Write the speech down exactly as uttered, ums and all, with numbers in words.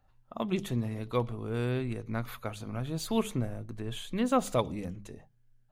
"Obliczenia jego były jednak w każdym razie słuszne, gdyż nie został ujęty."